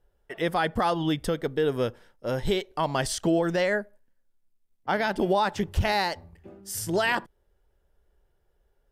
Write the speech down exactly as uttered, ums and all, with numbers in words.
if I probably took a bit of a, a hit on my score there. I got to watch a cat slap